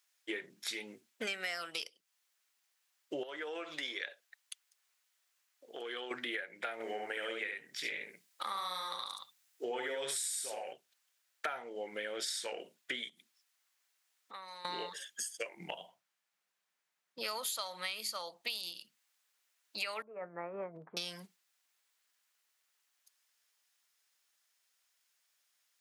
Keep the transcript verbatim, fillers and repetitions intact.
眼睛。你没有脸。我有脸，我有脸，但我没有眼睛。哦。我有手，但我没有手臂。哦。我是什么？有手没手臂，有脸没眼睛。